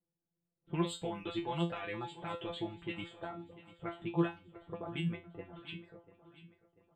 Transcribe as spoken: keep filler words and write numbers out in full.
Sullo sfondo si può notare una statua su un piedistallo, raffigurando probabilmente Narciso.